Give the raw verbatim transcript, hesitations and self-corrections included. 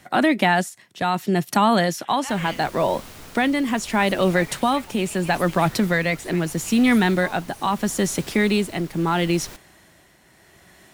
Other guest, Joff Naftalis, also had that role. Brendan has tried over twelve cases that were brought to verdicts and was a senior member of the Office's Securities and Commodities